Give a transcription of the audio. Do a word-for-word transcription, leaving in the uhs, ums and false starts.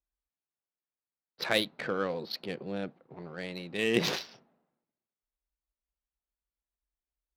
Tight curls get limp on rainy days.